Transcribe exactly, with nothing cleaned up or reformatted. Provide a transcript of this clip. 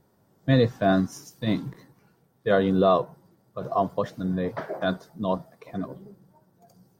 Many fans think they are in love, but unfortunately that's not canon.